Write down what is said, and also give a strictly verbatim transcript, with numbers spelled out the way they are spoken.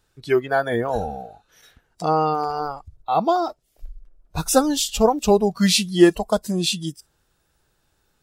기억이 나네요. 아, 아마 박상은 씨처럼 저도 그 시기에 똑같은 시기